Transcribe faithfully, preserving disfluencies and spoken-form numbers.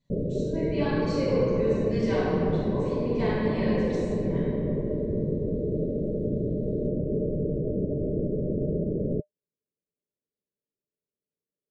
Üstüme bir anda şey olur, gözümde canlanır. O filmi kendin yaratırsın yani.